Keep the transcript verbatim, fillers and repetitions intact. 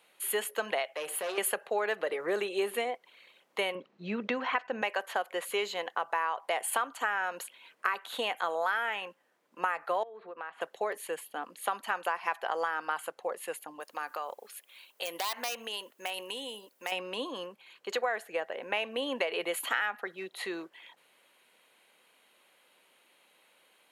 system that they say is supportive, but it really isn't, then you do have to make a tough decision about that. Sometimes I can't align my goals with my support system. Sometimes I have to align my support system with my goals. And that may mean, may mean, may mean, get your words together. It may mean that it is time for you to